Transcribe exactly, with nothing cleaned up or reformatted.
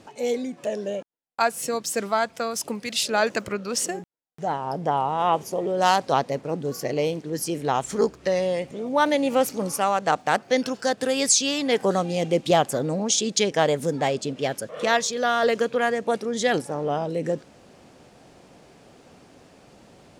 elitele. Ați observat scumpiri și la alte produse? Da, da, absolut la toate produsele, inclusiv la fructe. Oamenii, vă spun, s-au adaptat pentru că trăiesc și ei în economie de piață, nu? Și cei care vând aici în piață. Chiar și la legătura de pătrunjel sau la legătura